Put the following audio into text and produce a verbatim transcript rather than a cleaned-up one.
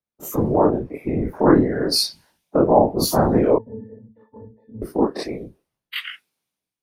for eighty-four years. The vault was finally opened in twenty fourteen.